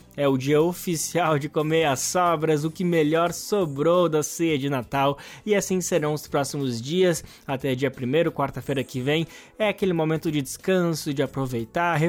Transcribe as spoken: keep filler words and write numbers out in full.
É o dia oficial de comer as sobras, o que melhor sobrou da ceia de Natal, e assim serão os próximos dias, até dia primeiro, quarta-feira que vem. É aquele momento de descanso, de aproveitar,